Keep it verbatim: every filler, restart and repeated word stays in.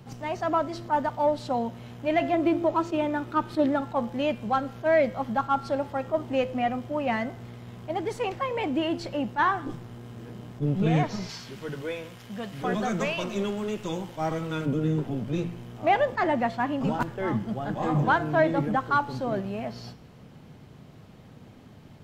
What's nice about this product also, nilagyan din po kasi yan ng capsule ng complete. One-third of the capsule for complete, meron po yan. And at the same time, may D H A pa. Complete. Yes. Good for the brain. Good for the brain. Pag inom mo nito, parang nandun yung complete. Meron talaga siya, hindi pa. One-third. One-third of the capsule, yes.